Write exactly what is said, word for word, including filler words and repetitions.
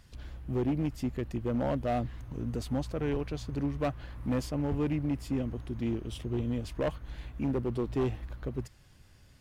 v Ribnici, kajti vemo, da, da smo starajoča se družba, ne samo v Ribnici, ampak tudi v Sloveniji sploh, in da bodo te kapacitete